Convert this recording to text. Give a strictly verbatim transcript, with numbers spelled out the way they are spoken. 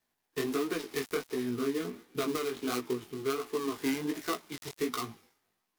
Entonces éstas se enrollan dándoles la acostumbrada forma cilíndrica y se secan.